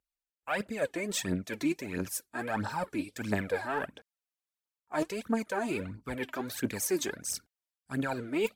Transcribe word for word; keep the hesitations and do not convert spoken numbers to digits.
I pay attention to details and I'm happy to lend a hand. I take my time when it comes to decisions, and I'll make